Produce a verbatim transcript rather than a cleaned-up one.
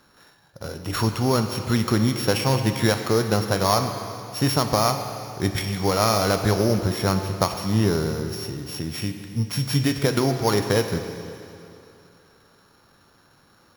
Euh, des photos un petit peu iconiques, ça change des Q R codes d'Instagram, c'est sympa. Et puis voilà, à l'apéro, on peut faire une petite partie, euh, c'est une petite idée de cadeau pour les fêtes.